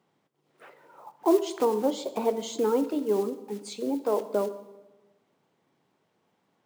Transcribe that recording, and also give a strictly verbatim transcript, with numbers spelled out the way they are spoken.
Omstanners hawwe sneintejûn in sinadopdo.